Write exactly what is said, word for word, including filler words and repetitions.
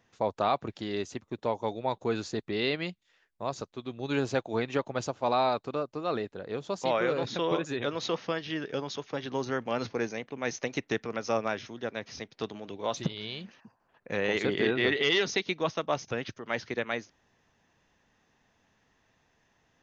faltar, porque sempre que eu toco alguma coisa do C P M, nossa, todo mundo já sai correndo e já começa a falar toda, toda a letra. Eu sou assim, Ó, por, eu não por sou, eu não exemplo. sou fã de, eu não sou fã de Los Hermanos, por exemplo, mas tem que ter pelo menos a Ana Júlia, né, que sempre todo mundo gosta. Sim, É, com ele, certeza. ele- eu sei que gosta bastante, por mais que ele é mais